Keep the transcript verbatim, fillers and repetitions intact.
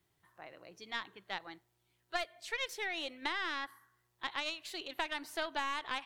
by the way. Did not get that one. But Trinitarian math, I, I actually, in fact, I'm so bad, I